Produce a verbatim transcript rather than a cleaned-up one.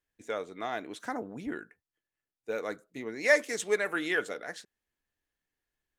two thousand nine, it was kinda weird that, like, people, "The Yankees win every year." It's like, actually